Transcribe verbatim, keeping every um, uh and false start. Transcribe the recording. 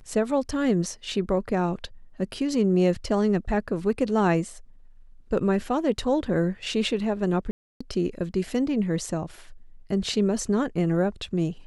Several times she broke out, accusing me of telling a pack of wicked lies, but my father told her she should have an opportunity of defending herself, and she must not interrupt me.